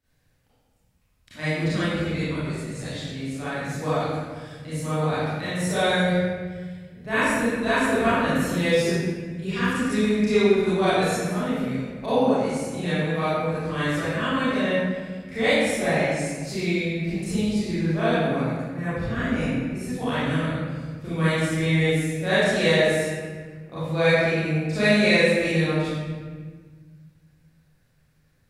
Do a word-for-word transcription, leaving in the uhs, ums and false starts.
I, which I included in my business actually, is like this work, is my work. And so that's the, that's the balance, you know, so you have to do deal with the work that's in front of you, always, you know, with, our, with the clients. So how am I going to create space to continue to do the development work? Now planning, this is what I know from my experience, thirty years of working, twenty years being an entrepreneur.